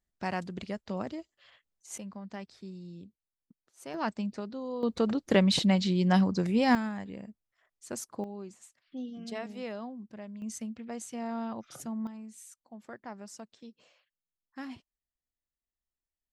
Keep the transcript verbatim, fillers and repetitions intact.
parada obrigatória, sem contar que, sei lá, tem todo, todo o trâmite, né, de ir na rodoviária, essas coisas. De Sim. avião, pra mim, sempre vai ser a opção mais confortável, só que, ai,